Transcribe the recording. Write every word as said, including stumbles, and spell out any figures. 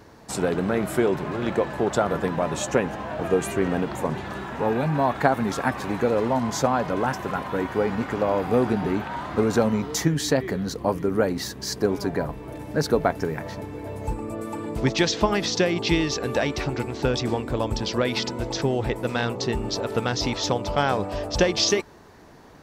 Today, the main field really got caught out, I think, by the strength of those three men up front. Well, when Mark Cavendish actually got alongside the last of that breakaway, Nicolas Vogandy, there was only two seconds of the race still to go. Let's go back to the action. With just five stages and eight hundred thirty-one kilometres raced, the Tour hit the mountains of the Massif Central. Stage six.